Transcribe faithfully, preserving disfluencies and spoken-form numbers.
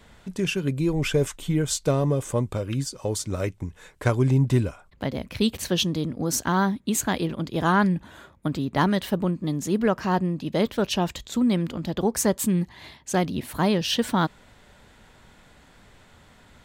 Britische Regierungschef Keir Starmer von Paris aus leiten. Caroline Diller. Weil der Krieg zwischen den U S A, Israel und Iran und die damit verbundenen Seeblockaden die Weltwirtschaft zunehmend unter Druck setzen, sei die freie Schifffahrt